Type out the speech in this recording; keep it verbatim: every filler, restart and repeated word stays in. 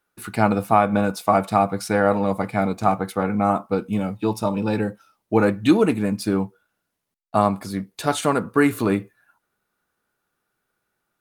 for kind of the five minutes, five topics there. I don't know if I counted topics right or not, but you know, you'll tell me later. What I do want to get into, um, because we touched on it briefly,